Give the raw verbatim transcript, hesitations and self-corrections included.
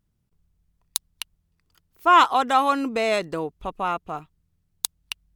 Fa a ɔda hɔ no bɛyɛ dɛw papaapa.